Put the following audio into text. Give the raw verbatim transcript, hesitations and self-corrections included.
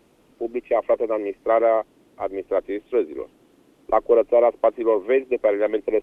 publice aflate în administrarea administrației străzilor, la curățarea spațiilor verzi de pe aliamentele